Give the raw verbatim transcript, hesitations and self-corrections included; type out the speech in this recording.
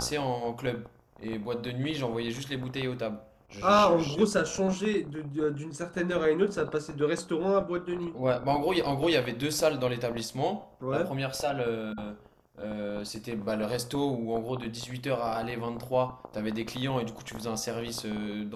C'est en club. Et boîte de nuit, j'envoyais juste les bouteilles aux tables. Je, ah, je, en je, gros, je... ça a changé d'une certaine heure à une autre, ça a passé de restaurant à boîte de nuit. Ouais, bah en gros, il en gros, y avait deux salles dans l'établissement. Ouais. La première salle, euh, euh, c'était bah, le resto où en gros de dix-huit heures à aller vingt-trois, t'avais des clients et du coup tu faisais un service euh,